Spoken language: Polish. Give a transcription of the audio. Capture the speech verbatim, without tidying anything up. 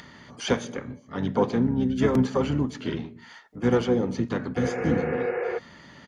Przedtem ani potem nie widziałem twarzy ludzkiej, wyrażającej tak bezimię.